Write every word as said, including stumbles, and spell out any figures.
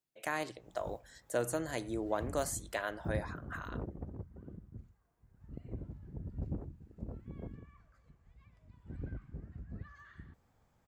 佳廉道就真係要搵個時間去行下